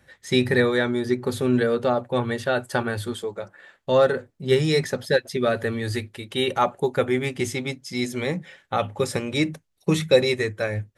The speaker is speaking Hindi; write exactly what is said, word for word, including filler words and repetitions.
सीख रहे हो या म्यूजिक को सुन रहे हो तो आपको हमेशा अच्छा महसूस होगा। और यही एक सबसे अच्छी बात है म्यूजिक की, कि आपको कभी भी किसी भी चीज में आपको संगीत खुश कर ही देता है।